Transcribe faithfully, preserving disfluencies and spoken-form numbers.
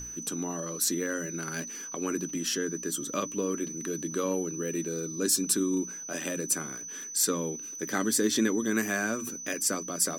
tomorrow. Sierra and I, I wanted to be sure that this was uploaded and good to go and ready to listen to ahead of time. So the conversation that we're going to have at South by Southwest